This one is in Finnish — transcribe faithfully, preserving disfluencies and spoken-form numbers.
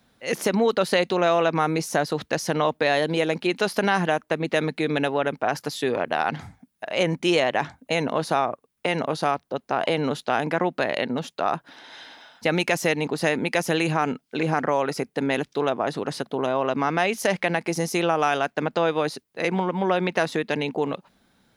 että se muutos ei tule olemaan missään suhteessa nopea ja mielenkiintoista nähdä, että miten me kymmenen vuoden päästä syödään. En tiedä, en osaa, en osaa tota, ennustaa enkä rupea ennustaa. Ja mikä se, niin kuin se, mikä se lihan, lihan rooli sitten meille tulevaisuudessa tulee olemaan. Mä itse ehkä näkisin sillä lailla, että mä toivoisin, ei mulla, mulla ei mitään syytä niin kuin